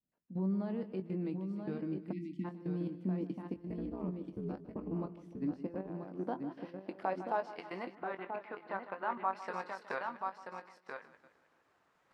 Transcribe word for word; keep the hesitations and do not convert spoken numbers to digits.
Bunları edinmek Bunları istiyorum. Birkaç kendi niyetim ve isteklerim doğrultusunda kurmak istediğim şeyler arasında birkaç taş edinip böyle bir kök çakradan başlamak istiyorum. Başlamak istiyorum.